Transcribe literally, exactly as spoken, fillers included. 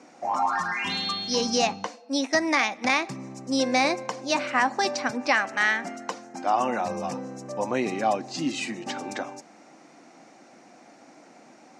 爷爷，你和奶奶，你们也还会成长吗？当然了，我们也要继续成长。